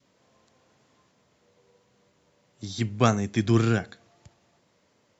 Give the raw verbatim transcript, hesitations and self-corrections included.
ебаный ты дурак